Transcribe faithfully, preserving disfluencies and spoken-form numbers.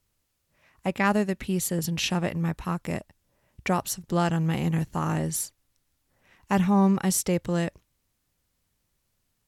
I gather the pieces and shove it in my pocket, drops of blood on my inner thighs. At home, I staple it